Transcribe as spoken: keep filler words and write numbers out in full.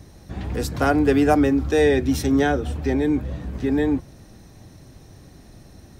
están debidamente diseñados, tienen, tienen